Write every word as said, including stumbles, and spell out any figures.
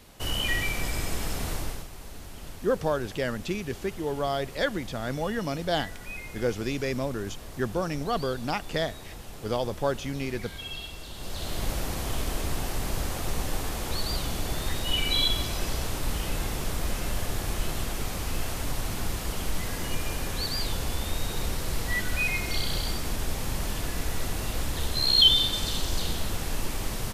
Your part is guaranteed to fit your ride every time or your money back. Because with eBay Motors, you're burning rubber, not cash. With all the parts you need at the...